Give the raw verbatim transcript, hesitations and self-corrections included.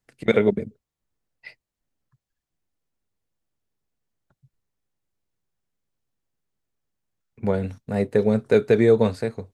¿Qué me recomiendo? Bueno, ahí te cuento, te pido consejos.